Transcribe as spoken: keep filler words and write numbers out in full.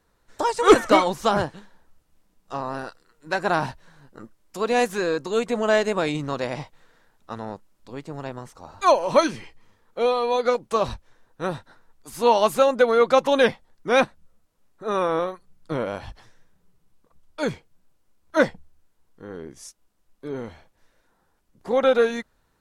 大丈夫ですかおっさん。あー、だからとりあえずどいてもらえればいいので、あのどいてもらえますか。あ、はい、あ、わかった。うん、そう焦らんでもよかとね。ね。うん、えー、えい、えい、えい、えい、これでいい。